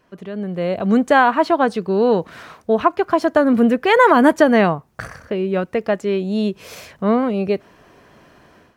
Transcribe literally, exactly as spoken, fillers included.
드렸는데 문자 하셔가지고 오, 합격하셨다는 분들 꽤나 많았잖아요. 크, 여태까지 이 어, 이게